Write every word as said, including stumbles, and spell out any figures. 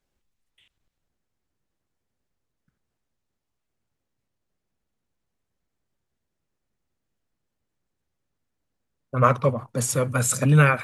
انا معاك طبعا، بس بس خلينا